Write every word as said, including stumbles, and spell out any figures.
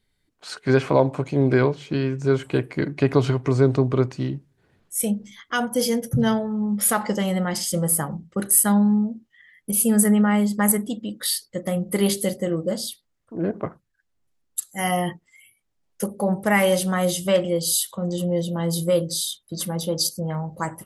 Se quiseres falar um pouquinho deles e dizer o que é que, o que é que eles representam para ti. Sim, há muita gente que não sabe que eu tenho animais de estimação, porque são, assim, os animais mais atípicos. Eu tenho três tartarugas. Epá, ah, Tô- comprei as mais velhas quando os meus mais velhos, filhos mais velhos, tinham quatro